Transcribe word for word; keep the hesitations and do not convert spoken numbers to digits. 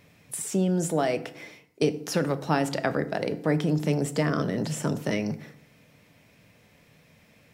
seems like it sort of applies to everybody, breaking things down into something